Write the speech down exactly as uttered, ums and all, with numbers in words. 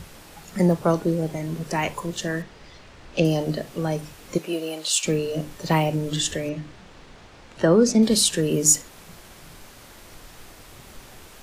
in the world we live in with diet culture and like the beauty industry, the diet industry, those industries